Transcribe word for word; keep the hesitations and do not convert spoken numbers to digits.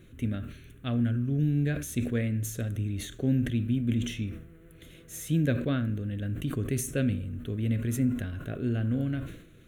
a una lunga sequenza di riscontri biblici, sin da quando nell'Antico Testamento viene presentata la nona